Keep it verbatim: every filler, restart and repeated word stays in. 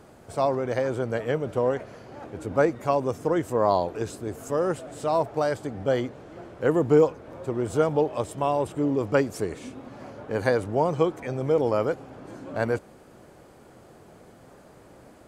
This already has in their inventory. It's a bait called the three for all. It's the first soft plastic bait ever built to resemble a small school of bait fish. It has one hook in the middle of it, and it's